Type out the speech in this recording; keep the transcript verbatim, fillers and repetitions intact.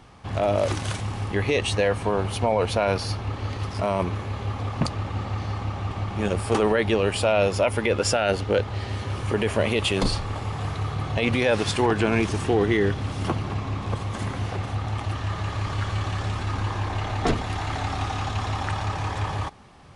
uh, your hitch there for smaller size. Um, you know, for the regular size, I forget the size, but for different hitches. Now you do have the storage underneath the floor here.